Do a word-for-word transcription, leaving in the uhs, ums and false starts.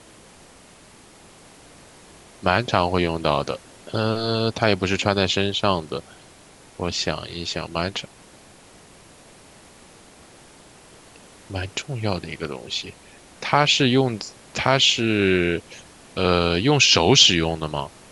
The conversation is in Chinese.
蛮常会用到的。呃，它也不是穿在身上的。我想一想，蛮常。蛮重要的一个东西，它是用它是呃用手使用的吗？